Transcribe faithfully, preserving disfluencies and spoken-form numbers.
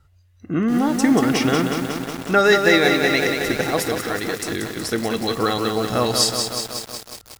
Mm, not too much, no. No, they, they, they, they make it to the house they were trying to get to, because they wanted to look around their old house.